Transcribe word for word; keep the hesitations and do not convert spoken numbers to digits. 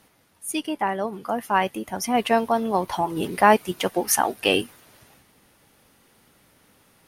司機大佬唔該快啲，頭先喺將軍澳唐賢街跌左部手機